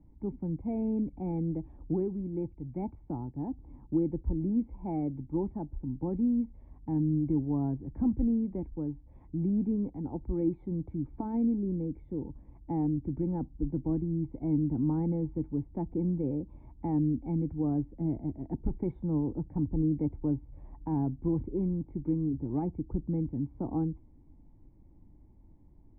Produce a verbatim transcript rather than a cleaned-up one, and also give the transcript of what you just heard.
Stoelfontein, and where we left that saga, where the police had brought up some bodies. Um, there was a company that was leading an operation to finally make sure um, to bring up the bodies and miners that were stuck in there. Um, and it was a, a professional a company that was uh, brought in to bring the right equipment and so on.